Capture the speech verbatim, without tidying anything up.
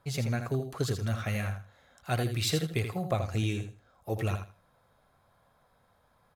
जेंनाखौ फोजोबनो हाया आरो बिसोर बेखौ बांहोयो, अब्ला